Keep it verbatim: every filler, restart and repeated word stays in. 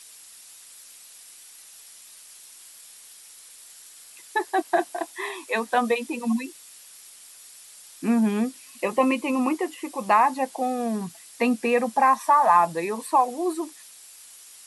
Eu também tenho mui Uhum. Eu também tenho muita dificuldade é com tempero pra salada, eu só uso